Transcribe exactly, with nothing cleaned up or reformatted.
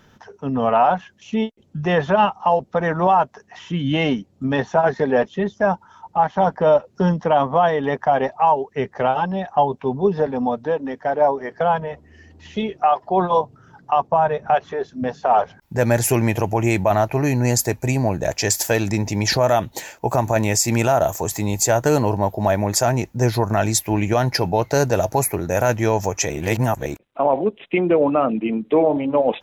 în oraș și deja au preluat și ei mesajele acestea, așa că în tramvaiele care au ecrane, autobuzele moderne care au ecrane, și acolo apare acest mesaj. Demersul Mitropoliei Banatului nu este primul de acest fel din Timișoara. O campanie similară a fost inițiată în urmă cu mai mulți ani de jurnalistul Ioan Ciobotă de la postul de radio Vocea Ilegnavei. Am avut timp de un an, din două mii nouăsprezece